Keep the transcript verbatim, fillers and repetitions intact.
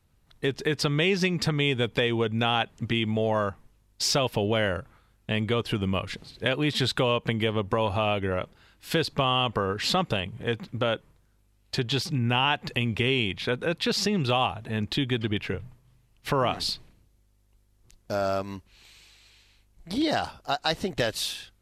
it's it's amazing to me that they would not be more self-aware and go through the motions. At least just go up and give a bro hug or a fist bump or something. It, but to just not engage, that, that just seems odd and too good to be true for us. Um. Yeah, I, I think that's